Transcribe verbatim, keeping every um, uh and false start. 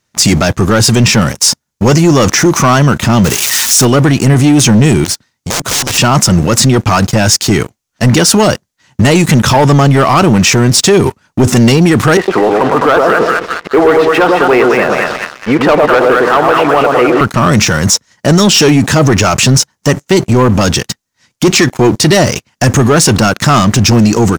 To you by Progressive Insurance. Whether you love true crime or comedy, celebrity interviews or news, you call the shots on what's in your podcast queue. And guess what? Now you can call them on your auto insurance too, with the Name Your Price tool from Progressive. It works just the way it sounds. You tell Progressive how much you want to pay for car insurance, and they'll show you coverage options that fit your budget. Get your quote today at progressive dot com to join the over